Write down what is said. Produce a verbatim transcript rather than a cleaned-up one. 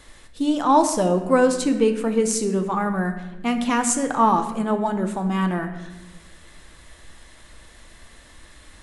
He also grows too big for his suit of armor and casts it off in a wonderful manner.